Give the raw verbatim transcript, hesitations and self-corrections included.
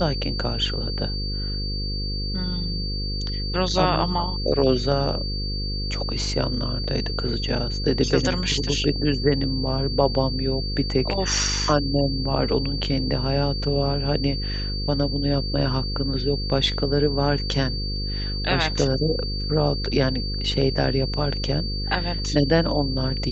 sakin karşıladı. Hmm. Roza ama, ama Roza çok isyanlardaydı kızcağız. Dedi benim bir düzenim var, babam yok, bir tek of. annem var, onun kendi hayatı var. Hani bana bunu yapmaya hakkınız yok. Başkaları varken, evet. başkaları fraud yani şeyler yaparken, evet. neden onlar değil?